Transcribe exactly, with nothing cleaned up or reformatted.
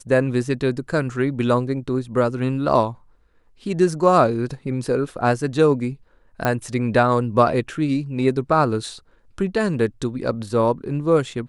then visited the country belonging to his brother-in-law. He disguised himself as a jogi and, sitting down by a tree near the palace, pretended to be absorbed in worship.